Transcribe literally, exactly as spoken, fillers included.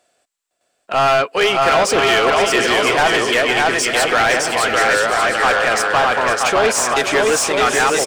Uh, what you can also uh, do also is, if you haven't yet, you haven't subscribed on your uh, podcast platform of choice. If you're listening on Apple